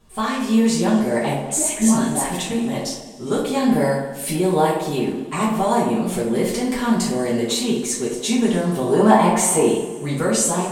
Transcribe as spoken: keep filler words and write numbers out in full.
Five years younger and six months after treatment. Look younger, feel like you. Add volume for lift and contour in the cheeks with Juvederm Voluma X C. Reverse side